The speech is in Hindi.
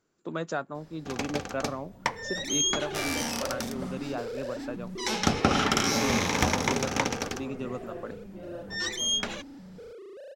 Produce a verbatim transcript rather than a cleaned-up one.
तो मैं चाहता हूँ कि जो भी मैं कर रहा हूँ, सिर्फ़ एक तरफ मैं लिस्ट बना के उधर ही आगे बढ़ता जाऊँ। की ज़रूरत ना पड़े।